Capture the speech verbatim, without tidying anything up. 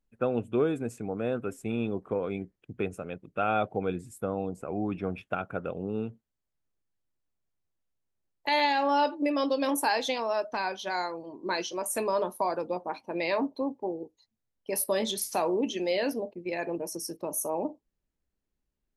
Estão os dois nesse momento, assim, o, co- em que o pensamento tá, como eles estão em saúde, onde está cada um. É, ela me mandou mensagem, ela tá já um- mais de uma semana fora do apartamento por questões de saúde mesmo que vieram dessa situação.